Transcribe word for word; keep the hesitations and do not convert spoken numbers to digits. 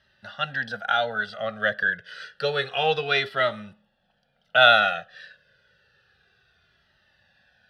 hundreds of hours on record, going all the way from uh